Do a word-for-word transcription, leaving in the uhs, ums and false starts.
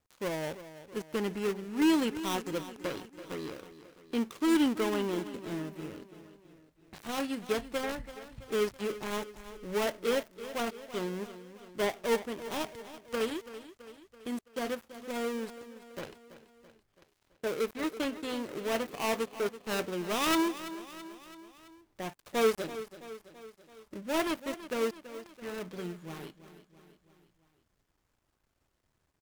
that is going to be a really positive space for you, including going into interviews. How you get there is you ask what-if questions that open up space instead of closed space. So if you're thinking, what if all this goes terribly wrong? That's closing. What if it goes terribly right?